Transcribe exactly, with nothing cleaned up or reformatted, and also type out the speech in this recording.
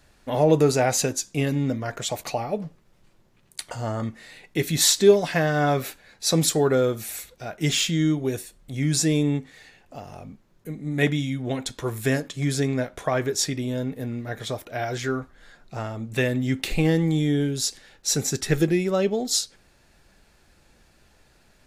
all of those assets in the Microsoft Cloud. Um, if you still have some sort of uh, issue with using, um, maybe you want to prevent using that private C D N in Microsoft Azure, um, then you can use sensitivity labels.